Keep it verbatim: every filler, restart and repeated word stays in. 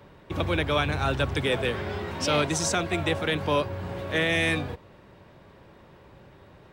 Hindi pa po nagawa ng Aldab together. So this is something different po. And